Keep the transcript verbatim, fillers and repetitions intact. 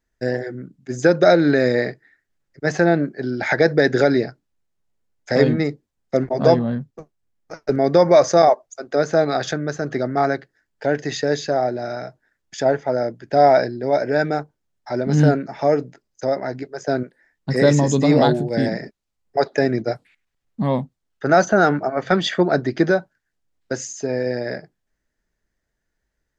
آم، بالذات بقى ال- مثلا الحاجات بقت غالية، ايوه فاهمني؟ فالموضوع ايوه ايوه. الموضوع بقى صعب. فانت مثلا عشان مثلا تجمع لك كارت الشاشة على مش عارف على بتاع اللي هو رامة، على امم. مثلا هارد، سواء هتجيب مثلا هتلاقي اس اس الموضوع داخل دي معاك في او كتير. آه، نوع تاني ده. اه. فانا اصلا ما ما بفهمش فيهم قد كده. بس آه،